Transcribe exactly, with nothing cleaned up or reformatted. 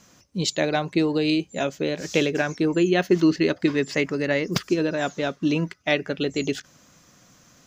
Instagram की हो गई या फिर टेलीग्राम की हो गई या फिर दूसरी आपकी वेबसाइट वगैरह है उसकी अगर यहाँ पे आप लिंक ऐड कर लेते